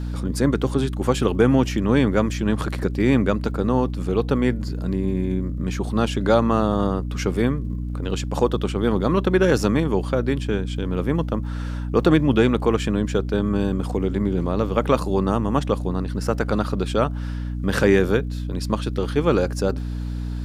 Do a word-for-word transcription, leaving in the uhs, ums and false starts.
אנחנו נמצאים בתוך איזושהי תקופה של הרבה מאוד שינויים, גם שינויים חקיקתיים, גם תקנות, ולא תמיד אני משוכנע שגם התושבים, כנראה שפחות התושבים, וגם לא תמיד היזמים ועורכי הדין ש, שמלווים אותם, לא תמיד מודעים לכל השינויים שאתם מחוללים מלמעלה, ורק לאחרונה, ממש לאחרונה, נכנסה תקנה חדשה, מחייבת, שאני אשמח שתרחיב עליה קצת,